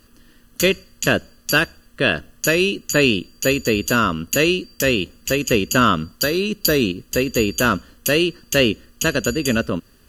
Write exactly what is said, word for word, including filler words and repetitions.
கிட்ட தக்க தை தை தை தை தாம் தை தை தை தை தாம் தை தை தை தை தாம் தை தை தக ததி கிணத்தும்